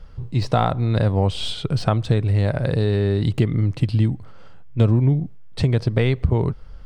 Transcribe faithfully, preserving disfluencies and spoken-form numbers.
i starten af vores samtale her øh, igennem dit liv. Når du nu tænker tilbage på